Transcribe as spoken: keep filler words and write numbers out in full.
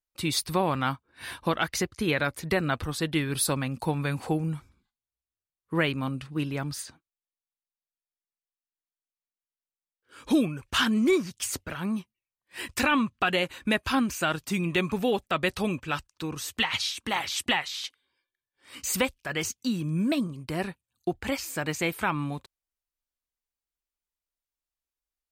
Tyst vana har accepterat denna procedur som en konvention. Raymond Williams. Hon paniksprang. Trampade med pansartyngden på våta betongplattor, splash, splash, splash. Svettades i mängder och pressade sig framåt.